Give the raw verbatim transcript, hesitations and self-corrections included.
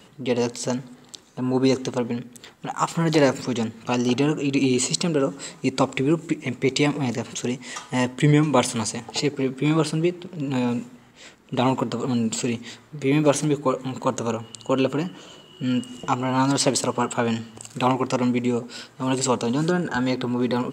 যেটা দেখতেছেন মুভি দেখতে পারবেন মানে আপনারা যেটা প্রয়োজন বা লিডার এই সিস্টেমটারও এই টপ টিভির পেটিএম সরি প্রিমিয়াম ভার্সন আছে সেই প্রিমিয়াম ভার্সন বি ডাউনলোড করতে পারো মানে সরি প্রিমিয়াম ভার্সন বি করতে পারো করলে পরে আপনারা নানান সার্ভিস আরও পাবেন ডাউনলোড করতে পারবেন ভিডিও এমন কিছু করতে পারেন যেমন ধরেন আমি একটা মুভি ডাউনলোড